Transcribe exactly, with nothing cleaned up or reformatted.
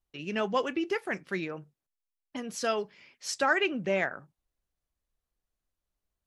You know, what would be different for you? And so starting there,